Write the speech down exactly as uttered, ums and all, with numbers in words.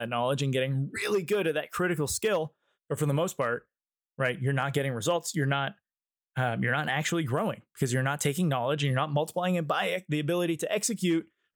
that knowledge and getting really good at that critical skill. But for the most part, right, you're not getting results. You're not, um, you're not actually growing because you're not taking knowledge and you're not multiplying it by the ability to execute